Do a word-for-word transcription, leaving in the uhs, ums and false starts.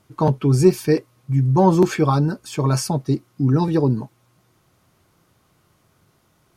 quant aux effets du benzofurane sur la santé ou l'environnement.